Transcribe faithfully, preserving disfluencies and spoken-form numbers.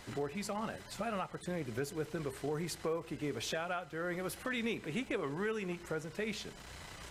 board, he's on it. So I had an opportunity to visit with him before he spoke. He gave a shout out during. It was pretty neat, but he gave a really neat presentation.